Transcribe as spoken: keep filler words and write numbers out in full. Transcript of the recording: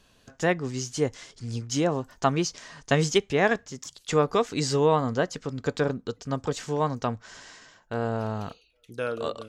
Тегу везде, нигде, там есть, там везде пиар чуваков из Лона, да, типа, который напротив Лона там... Э, да, да, да.